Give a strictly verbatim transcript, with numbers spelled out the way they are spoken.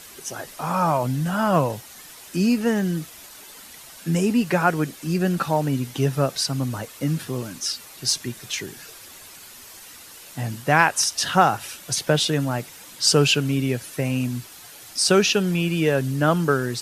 It's like, oh no, even maybe God would even call me to give up some of my influence to speak the truth. And that's tough, especially in like social media fame, social media numbers